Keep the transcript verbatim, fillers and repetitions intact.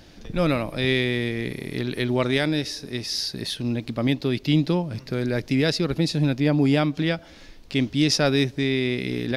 No, no, no. Eh, el, el Guardián es, es, es un equipamiento distinto. Esto, la actividad de ciberrefensa es una actividad muy amplia que empieza desde la